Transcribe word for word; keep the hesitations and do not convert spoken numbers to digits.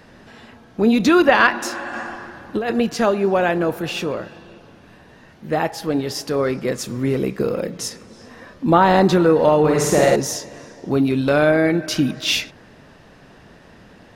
When you do that, let me tell you what I know for sure. That's when your story gets really good. Maya Angelou always says, when you learn, teach.